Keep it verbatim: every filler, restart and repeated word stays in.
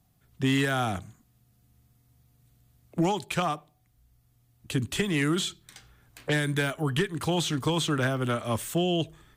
The uh, World Cup continues, and uh, we're getting closer and closer to having a, a full